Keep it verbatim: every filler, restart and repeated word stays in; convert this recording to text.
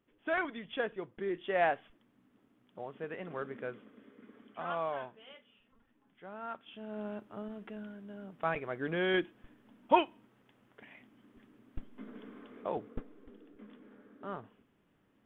Say it with your chest, you bitch ass. I won't say the N word because. Drop oh. Shot, bitch. Drop shot. Oh god, no. Fine, get my grenades. Oh. Oh. Oh.